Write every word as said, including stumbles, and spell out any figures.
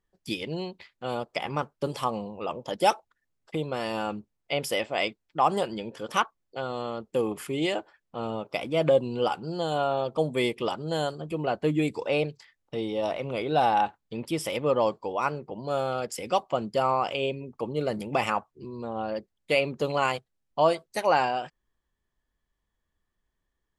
triển ờ, cả mặt tinh thần lẫn thể chất, khi mà em sẽ phải đón nhận những thử thách ờ, từ phía ờ, cả gia đình lẫn ờ, công việc lẫn ờ, nói chung là tư duy của em. Thì ờ, em nghĩ là những chia sẻ vừa rồi của anh cũng ờ, sẽ góp phần cho em cũng như là những bài học ừm, ờ, cho em tương lai. Thôi chắc là